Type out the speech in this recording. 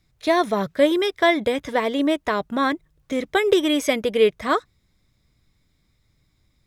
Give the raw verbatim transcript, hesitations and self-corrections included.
क्या वाकई में कल डेथ वैली में तापमान तिरपन डिग्री सेंटीग्रेड था?